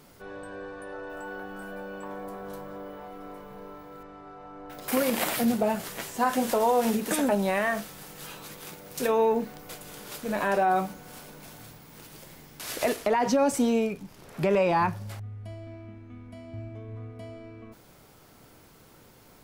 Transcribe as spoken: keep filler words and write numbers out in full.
Uy, ano ba? Sa akin to, hindi to sa kanya. Hello. Magandang araw. El Eladio, si Galea.